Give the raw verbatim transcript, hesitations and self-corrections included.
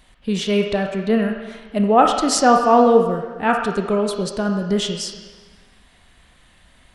He shaved after dinner and washed himself all over after the girls was done the dishes.